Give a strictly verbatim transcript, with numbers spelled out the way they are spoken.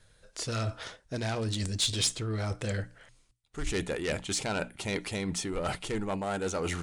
It's uh, an analogy that you just threw out there. Appreciate that. Yeah, just kind of came came to uh, came to my mind as I was